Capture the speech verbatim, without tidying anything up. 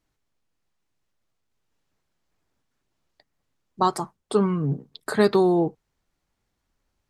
맞아. 좀, 그래도